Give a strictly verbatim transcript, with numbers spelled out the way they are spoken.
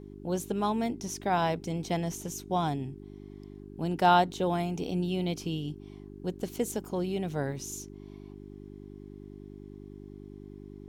was the moment described in Genesis one, when God joined in unity with the physical universe